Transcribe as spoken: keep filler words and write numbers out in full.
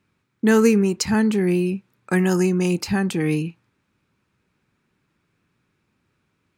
Noli me tangere or noli me tangere.